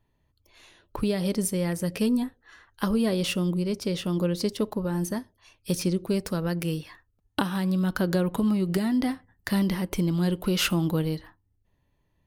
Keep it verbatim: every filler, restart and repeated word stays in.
Ku yaherize yaza Kenya ahu yayeshongwire ekyeshongoro kye ky'okubanza ekirikwetwa Bageya. Ahanyuma akagaruka omu Uganda kandi hati nimwo arikweshongorera.